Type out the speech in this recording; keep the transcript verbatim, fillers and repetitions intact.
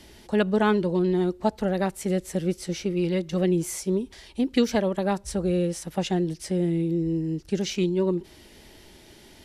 collaborando con quattro ragazzi del servizio civile, giovanissimi, e in più c'era un ragazzo che sta facendo il, il tirocinio.